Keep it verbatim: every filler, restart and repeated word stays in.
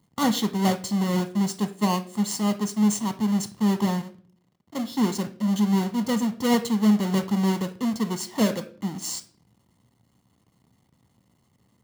I should like to know if Mister Fogg foresaw this mishap in his program. And here's an engineer who doesn't dare to run the locomotive into this herd of beasts.